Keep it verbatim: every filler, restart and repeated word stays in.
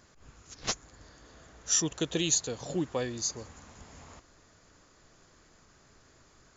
шутка триста хуй повисла